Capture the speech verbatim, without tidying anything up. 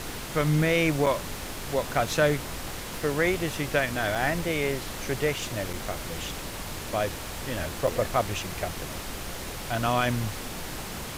for me, what what comes. So, for readers who don't know, Andy is traditionally published by, you know, proper publishing company, and I'm